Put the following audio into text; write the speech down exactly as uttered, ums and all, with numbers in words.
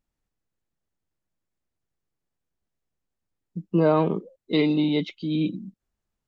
Não, ele acho que